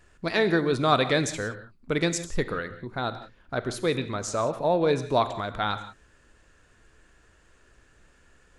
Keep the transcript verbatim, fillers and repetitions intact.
My anger was not against her, but against Pickering, who had, I persuaded myself, always blocked my path.